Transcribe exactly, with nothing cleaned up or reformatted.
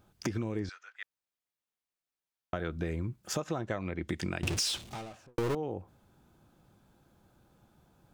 τη γνωρίζετε. Mario Dame. Θα ήθελα να κάνουν repeat οι Nuggets. Αλλά θεωρώ